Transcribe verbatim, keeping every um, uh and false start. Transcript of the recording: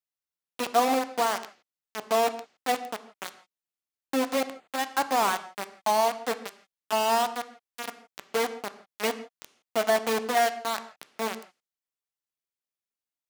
The only one, the most precious one, who went abroad with all to all the wisdom, so that they dared not speak.